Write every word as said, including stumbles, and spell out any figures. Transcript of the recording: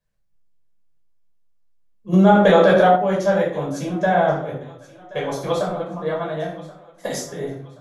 Una pelota de trapo hecha de con cinta eh, pegostosa, no sé cómo le llaman allá. Este,